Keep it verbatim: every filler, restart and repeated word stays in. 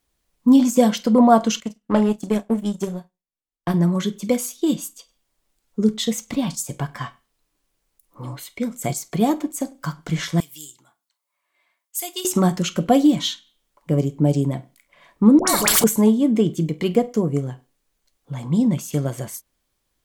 Нельзя, чтобы матушка моя тебя увидела. Она может тебя съесть. Лучше спрячься пока». Не успел царь спрятаться, как пришла ведьма. «Садись, матушка, поешь», — говорит Марина. «Много вкусной еды тебе приготовила». Ламина села за стол.